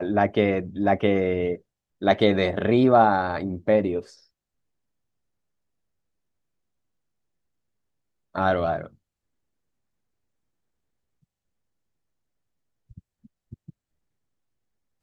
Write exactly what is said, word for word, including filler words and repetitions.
la que, la que, la que derriba imperios. Aro, aro.